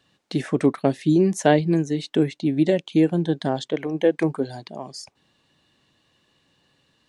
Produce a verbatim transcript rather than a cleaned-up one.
Die Fotografien zeichnen sich durch die wiederkehrende Darstellung der Dunkelheit aus.